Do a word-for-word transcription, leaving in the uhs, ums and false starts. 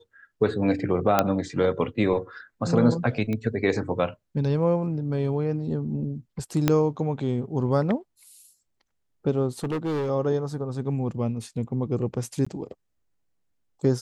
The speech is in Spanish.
Puede ser un estilo urbano, un estilo deportivo. Más o menos, No, ¿a qué nicho te quieres enfocar? mira, yo me voy, a un- me voy en un estilo como que urbano, pero solo que ahora ya no se conoce como urbano, sino como que ropa streetwear, que es